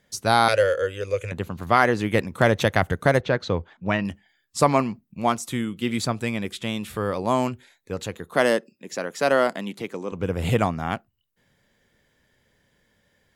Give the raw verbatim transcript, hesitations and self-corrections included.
that, or, or you're looking at different providers, you're getting credit check after credit check. So when someone wants to give you something in exchange for a loan, they'll check your credit, et cetera, et cetera, and you take a little bit of a hit on that.